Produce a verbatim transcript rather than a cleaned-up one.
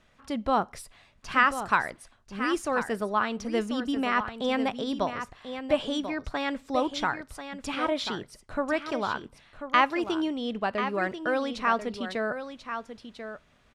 books, task books, cards, task resources cards, aligned to the V B map and the A B L S, behavior plan flowcharts, data sheets, curriculum, everything you need, whether you are an early childhood teacher, early childhood teacher